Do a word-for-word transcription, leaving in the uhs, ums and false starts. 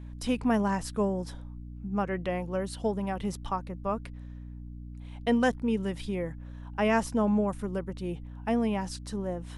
"Take my last gold," muttered Danglars, holding out his pocketbook, "and let me live here. I ask no more for liberty. I only ask to live."